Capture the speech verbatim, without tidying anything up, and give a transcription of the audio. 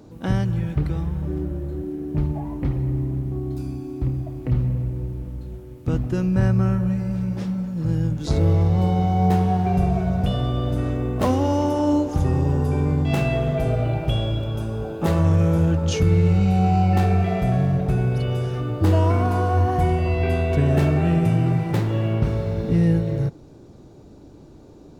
and you're gone, but the memory lives on. Although our dreams lie buried in the